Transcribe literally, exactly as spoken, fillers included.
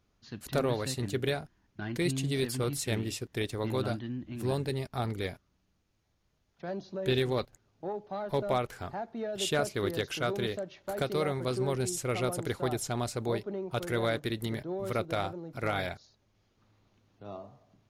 второго сентября тысяча девятьсот семьдесят третьего года в Лондоне, Англия. Перевод. «О Партха! Счастливы те кшатрии, к которым возможность сражаться приходит сама собой, открывая перед ними врата рая».